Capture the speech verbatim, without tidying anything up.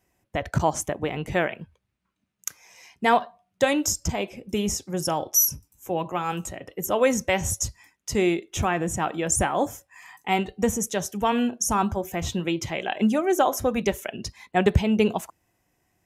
that cost that we're incurring. Now, don't take these results for granted. It's always best to try this out yourself. And this is just one sample fashion retailer. And your results will be different. Now, depending, of